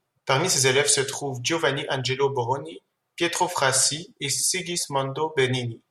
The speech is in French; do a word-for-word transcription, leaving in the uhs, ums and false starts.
Parmi ses élèves se trouvent Giovanni Angelo Borroni, Pietro Frassi et Sigismondo Benini.